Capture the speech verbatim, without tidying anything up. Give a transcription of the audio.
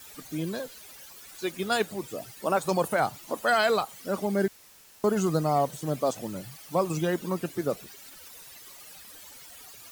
είναι, ξεκινάει η πουτσα. Φωνάξτε το Μορφέα. Μορφέα, έλα. Έχουμε μερικοί που ορίζονται να συμμετάσχουν. Βάλτε τους για ύπνο και πίδα τους.